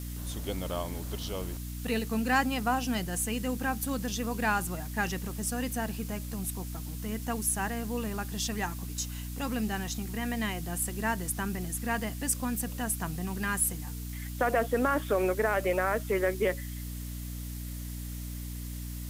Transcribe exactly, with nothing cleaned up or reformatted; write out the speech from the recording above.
su generalno u državi. Prilikom gradnje važno je da se ide u pravcu održivog razvoja, kaže profesorica Arhitektonskog fakulteta u Sarajevu Lejla Kreševljaković. Problem današnjeg vremena je da se grade stambene zgrade bez koncepta stambenog naselja. Sada se masovno grade naselja gdje